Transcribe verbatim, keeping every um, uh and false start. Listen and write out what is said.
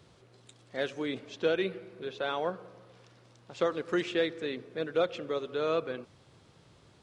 As we study this hour, I certainly appreciate the introduction, Brother Dub, and